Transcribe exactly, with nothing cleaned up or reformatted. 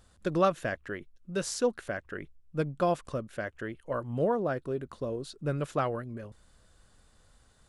The glove factory, the silk factory, the golf club factory are more likely to close than the flouring mill.